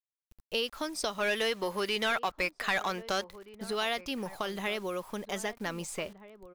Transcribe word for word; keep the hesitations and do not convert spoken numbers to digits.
এইখন চহৰলৈ বহুদিনৰ অপেক্ষাৰ অন্তত যোৱা ৰাতি মুষলধাৰে বৰষুণ এজাক নামিছে